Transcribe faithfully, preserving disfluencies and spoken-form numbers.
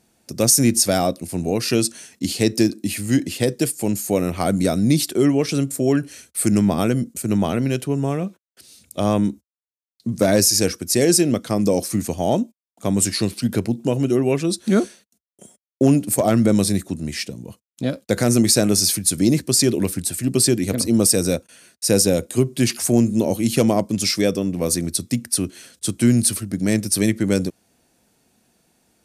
Das sind die zwei Arten von Washers. Ich hätte, ich, ich hätte von vor einem halben Jahr nicht Ölwashers empfohlen für normale, für normale Miniaturenmaler, ähm, weil sie sehr speziell sind. Man kann da auch viel verhauen. Kann man sich schon viel kaputt machen mit Ölwashers. Ja. Und vor allem, wenn man sie nicht gut mischt einfach. Ja. Da kann es nämlich sein, dass es viel zu wenig passiert oder viel zu viel passiert. Ich habe es genau. immer sehr, sehr, sehr, sehr kryptisch gefunden. Auch ich habe mir ab und zu schwer, dann war es irgendwie zu dick, zu, zu dünn, zu viel Pigmente, zu wenig Pigmente.